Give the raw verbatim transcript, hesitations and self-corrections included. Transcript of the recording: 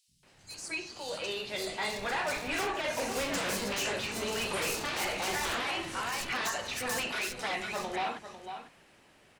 Preschool age and, and whatever, you don't get the window to make a truly great friend. And I, I have a truly great friend from a long, from a long